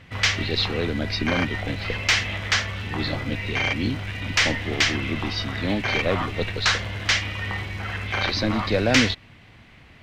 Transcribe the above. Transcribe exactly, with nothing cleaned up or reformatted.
Vous assurez le maximum de confort. Vous en remettez à lui, il prend pour vous les décisions qui règlent votre sort. Ce syndicat-là ne